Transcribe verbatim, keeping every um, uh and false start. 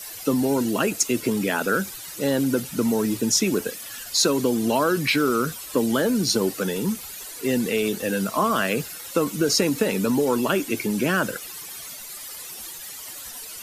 the more light it can gather, and the, the more you can see with it. So the larger the lens opening in a in an eye, the, the same thing, the more light it can gather.